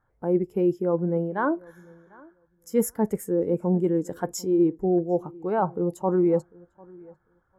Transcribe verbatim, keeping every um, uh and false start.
아이비케이 기업은행이랑 지에스칼텍스의 경기를 이제 같이 보고 갔고요. 그리고 저를 위해서